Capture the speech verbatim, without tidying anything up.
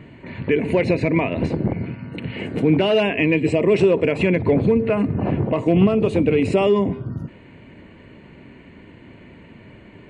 de las Fuerzas Armadas, fundada en el desarrollo de operaciones conjuntas bajo un mando centralizado